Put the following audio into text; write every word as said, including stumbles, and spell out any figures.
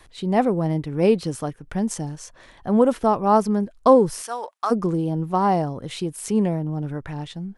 She never went into rages like the princess, and would have thought Rosamond oh so ugly and vile if she had seen her in one of her passions.